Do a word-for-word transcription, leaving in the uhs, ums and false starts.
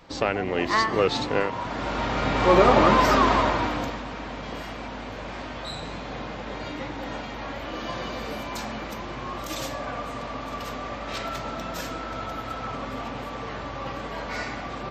Sign-in list, ah. list, yeah. Well, that one's.